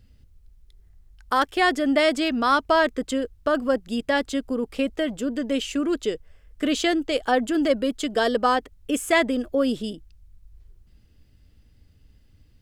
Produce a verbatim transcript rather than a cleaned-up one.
आखेआ जंदा ऐ जे महाभारत च भगवद गीता च कुरुखेतर जुद्ध दे शुरू च कृश्ण ते अर्जुन दे बिच्च गल्ल बात इस्सै दिन होई ही।